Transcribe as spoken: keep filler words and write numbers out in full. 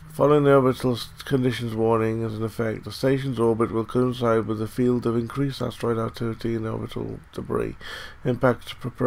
Following the orbital conditions warning as an effect, the station's orbit will coincide with the field of increased asteroid activity and orbital debris. Impact